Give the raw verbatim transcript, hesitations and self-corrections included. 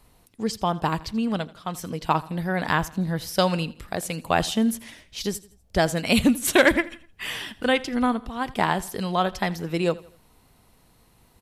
respond back to me when I'm constantly talking to her and asking her so many pressing questions. She just doesn't answer. Then I turn on a podcast, and a lot of times the video